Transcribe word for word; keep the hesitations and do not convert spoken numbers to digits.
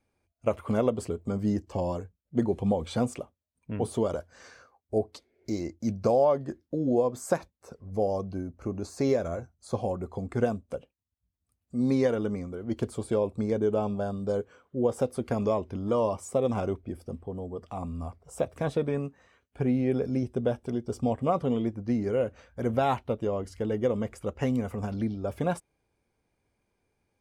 rationella beslut, men vi tar, vi går på magkänsla. Mm. Och så är det. Och i, idag, oavsett vad du producerar, så har du konkurrenter. Mer eller mindre, vilket socialt medier du använder. Oavsett så kan du alltid lösa den här uppgiften på något annat sätt. Kanske din pryl lite bättre, lite smartare, men antagligen lite dyrare. Är det värt att jag ska lägga de extra pengarna för den här lilla finessen?